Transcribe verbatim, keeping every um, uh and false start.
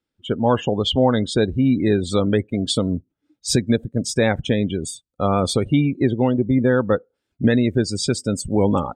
Chip Marshall this morning said he is uh, making some significant staff changes. Uh, so he is going to be there, but many of his assistants will not.